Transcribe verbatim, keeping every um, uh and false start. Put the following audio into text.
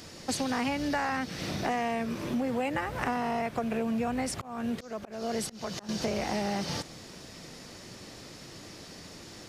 Es una agenda eh, muy buena, eh, con reuniones con turoperadores importantes. Eh.